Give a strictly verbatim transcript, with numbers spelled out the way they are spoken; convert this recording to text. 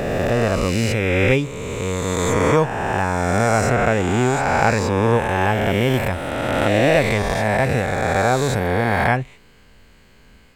Rey yo acerca del virus ha recibido en América, a medida que el porcentaje de recuperados a nivel local